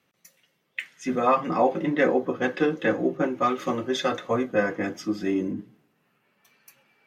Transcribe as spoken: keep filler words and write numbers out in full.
Sie waren auch in der Operette "Der Opernball" von Richard Heuberger zu sehen.